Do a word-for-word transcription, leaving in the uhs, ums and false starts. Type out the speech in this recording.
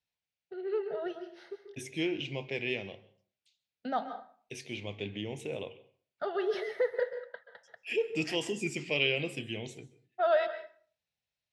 Oui. Est-ce que je m'appelle Rihanna? Non. Est-ce que je m'appelle Beyoncé alors? Oui. De toute façon, si c'est pas Rihanna, c'est Beyoncé. Ouais.